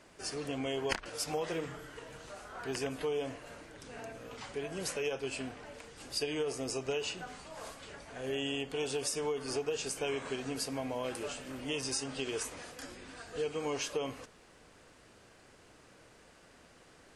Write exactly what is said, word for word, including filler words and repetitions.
Сегодня мы его смотрим, презентуем. Перед ним стоят очень серьезные задачи. И прежде всего эти задачи ставит перед ним сама молодежь. Ей здесь интересно. Я думаю, что